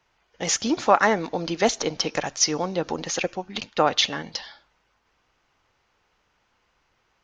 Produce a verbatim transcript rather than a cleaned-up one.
Es ging vor allem um die Westintegration der Bundesrepublik Deutschland.